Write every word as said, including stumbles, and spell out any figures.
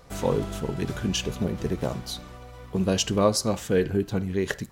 Folge von «Wie der Künstler noch Intelligenz». Und weißt du was, Raphael, heute habe ich richtig